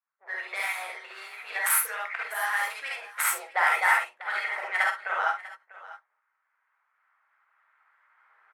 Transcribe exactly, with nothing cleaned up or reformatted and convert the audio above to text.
indovinelli, filastrocche vari, quindi sì, dai, dai, volete farmi la prova?